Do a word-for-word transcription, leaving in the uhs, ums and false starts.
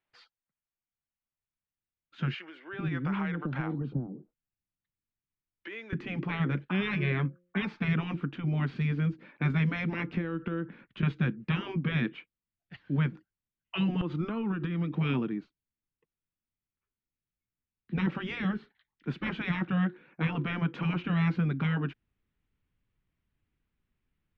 So she was really at the height of her powers. Being the team player that I am, I stayed on for two more seasons as they made my character just a dumb bitch with almost no redeeming qualities. Now for years, especially after Alabama tossed her ass in the garbage